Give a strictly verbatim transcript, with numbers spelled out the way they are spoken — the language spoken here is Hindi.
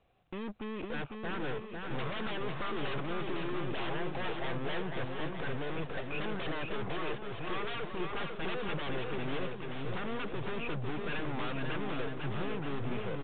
ई पी एफ ओ ने महामारी से लड़ने के लिए दावों को ऑनलाइन प्रस्तुत करने में सक्षम बनाते हुए केवाईसी को सरल बनाने के लिए जन्म तिथि शुद्धिकरण मानदंड में ढील दे दी है।